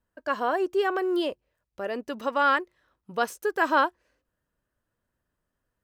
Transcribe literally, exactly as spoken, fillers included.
कः इति अमन्ये, परन्तु भवान् वस्तुतः